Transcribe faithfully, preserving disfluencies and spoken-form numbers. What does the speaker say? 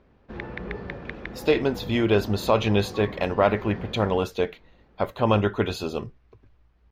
Statements viewed as misogynistic and radically paternalistic have come under criticism.